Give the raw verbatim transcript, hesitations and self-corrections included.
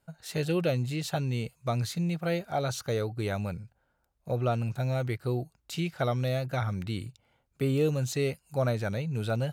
सेजौ दाइनजि साननि बांसिननिफ्राय अलास्कायाव गैयामोन, अब्ला नोंथाङा बेखौ थि खालामनाया गाहाम दि बेयो मोनसे गनायजानाय नुजानो